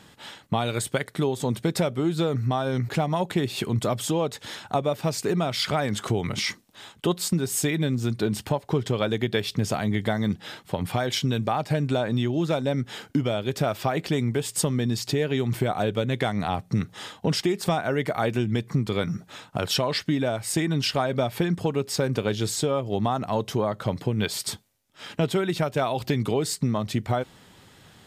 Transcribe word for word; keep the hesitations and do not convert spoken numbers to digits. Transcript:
Mal respektlos und bitterböse, mal klamaukig und absurd, aber fast immer schreiend komisch. Dutzende Szenen sind ins popkulturelle Gedächtnis eingegangen, vom falschenden Barthändler in Jerusalem über Ritter Feigling bis zum Ministerium für alberne Gangarten. Und stets war Eric Idle mittendrin. Als Schauspieler, Szenenschreiber, Filmproduzent, Regisseur, Romanautor, Komponist. Natürlich hat er auch den größten Monty Python